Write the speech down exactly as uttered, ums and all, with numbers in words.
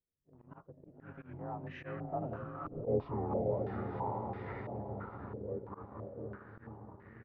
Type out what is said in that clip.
Here on the show. Also,